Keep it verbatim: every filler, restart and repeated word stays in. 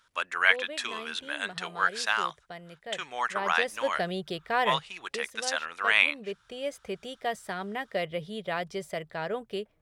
but directed two of his men to work south, two more to ride north, while he would take the center of the range. वित्तीय स्थिति का सामना कर रही राज्य सरकारों के